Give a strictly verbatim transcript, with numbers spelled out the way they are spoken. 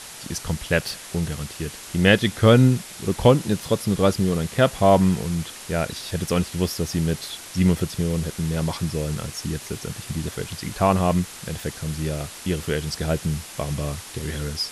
die ist komplett ungarantiert. Die Magic können oder konnten jetzt trotzdem nur dreißig Millionen an Cap haben und ja, ich hätte jetzt auch nicht gewusst, dass sie mit siebenundvierzig Millionen hätten mehr machen sollen, als sie jetzt letztendlich in dieser Free Agency getan haben. Im Endeffekt haben sie ja ihre Free Agents gehalten, Bamba, Gary Harris